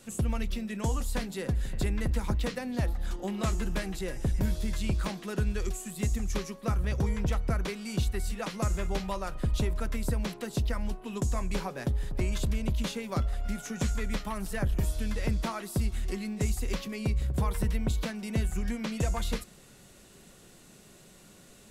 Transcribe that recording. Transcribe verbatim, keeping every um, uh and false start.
Müslüman ikindi ne olur sence? Cenneti hak edenler onlardır bence. Mülteci kamplarında öksüz yetim çocuklar ve oyuncaklar belli işte, silahlar ve bombalar. Şefkate ise muhtaç iken mutluluktan bir haber. Değişmeyen iki şey var, bir çocuk ve bir panzer. Üstünde entarisi, elinde ise ekmeği. Farz edilmiş kendine zulüm ile baş et.